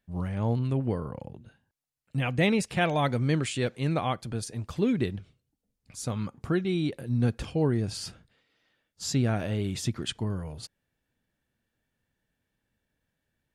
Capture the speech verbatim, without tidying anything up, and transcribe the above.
round the world. Now, Danny's catalog of membership in the Octopus included some pretty notorious C I A secret squirrels.